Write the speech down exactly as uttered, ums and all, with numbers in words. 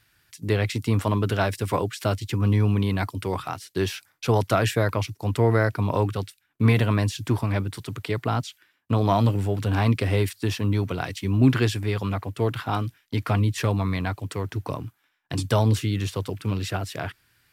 het directieteam van een bedrijf ervoor open staat dat je op een nieuwe manier naar kantoor gaat. Dus zowel thuiswerken als op kantoor werken, maar ook dat meerdere mensen toegang hebben tot de parkeerplaats. En onder andere bijvoorbeeld een Heineken heeft dus een nieuw beleid. Je moet reserveren om naar kantoor te gaan. Je kan niet zomaar meer naar kantoor toe komen. En dan zie je dus dat de optimalisatie eigenlijk